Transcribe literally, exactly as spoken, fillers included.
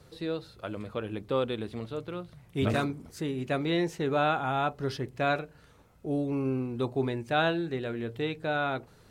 a los mejores lectores, le decimos nosotros. Y, tam- sí, y también se va a proyectar un documental de la biblioteca